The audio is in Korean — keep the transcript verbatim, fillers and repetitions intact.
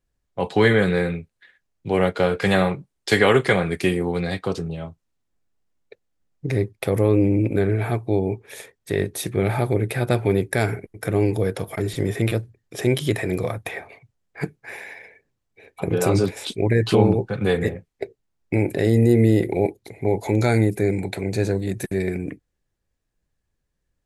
어, 보이면은 뭐랄까 그냥 되게 어렵게만 느끼고는 했거든요. 이게 결혼을 하고 이제 집을 하고 이렇게 하다 보니까 그런 거에 더 관심이 생겨, 생기게 되는 것 같아요. 아, 네, 아무튼 아주 조- 좋은, 올해도 애, 네네. 음, A님이 뭐, 뭐 건강이든 뭐 경제적이든